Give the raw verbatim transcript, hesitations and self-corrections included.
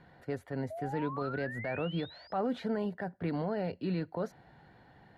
ответственности за любой вред здоровью, полученный как прямое или косвенное